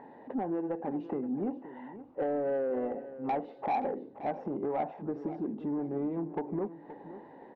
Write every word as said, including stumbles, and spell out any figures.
maneira da calistenia, é, mas, cara, assim, eu acho que preciso diminuir um pouco meu